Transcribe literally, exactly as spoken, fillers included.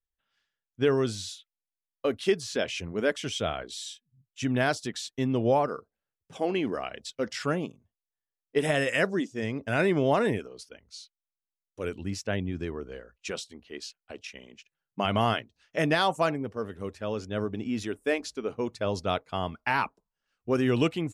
There was a kids session with exercise, gymnastics in the water, pony rides, a train. It had everything, and I didn't even want any of those things. But at least I knew they were there, just in case I changed my mind. And now finding the perfect hotel has never been easier, thanks to the Hotels dot com app. Whether you're looking